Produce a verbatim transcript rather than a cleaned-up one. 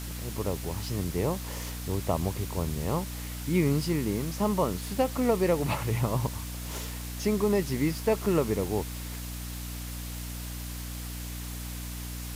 해보라고 하시는데요. 이것도 안 먹힐 것 같네요. 이은실님 삼 번 수다클럽이라고 말해요. 친구네 집이 수다클럽이라고.